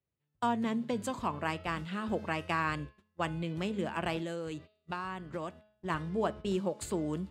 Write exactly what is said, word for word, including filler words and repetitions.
ตอนนั้นเป็นเจ้าของรายการ ห้าหก รายการวันหนึ่งไม่เหลืออะไรเลยบ้านรถหลังบวชปีหกสิบ